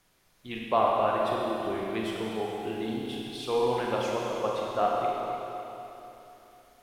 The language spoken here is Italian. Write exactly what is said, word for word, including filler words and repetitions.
Il Papa ha ricevuto il vescovo Lynch solo nella sua capacità di